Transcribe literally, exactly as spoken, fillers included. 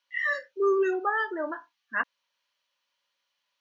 มึงเร็วมาก เร็วมาก ฮะ